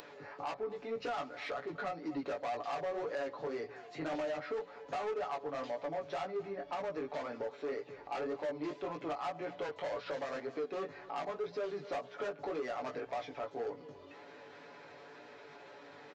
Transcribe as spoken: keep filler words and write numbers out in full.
আপনি কি চান শাকিব খান ইদিকা পাল আবারও এক হয়ে সিনেমায় আসুক? তাহলে আপনার মতামত জানিয়ে দিন আমাদের কমেন্ট বক্সে। আর এরকম নিত্য নতুন আপডেট তথ্য সবার আগে পেতে আমাদের চ্যানেলটি সাবস্ক্রাইব করে আমাদের পাশে থাকুন।